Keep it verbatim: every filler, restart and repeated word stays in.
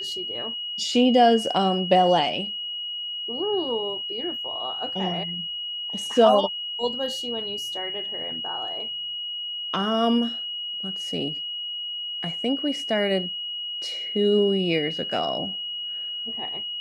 does she do? She does um ballet. Ooh, beautiful. Okay. Um, How so old was she when you started her in ballet? um let's see. I think we started two years ago. Okay.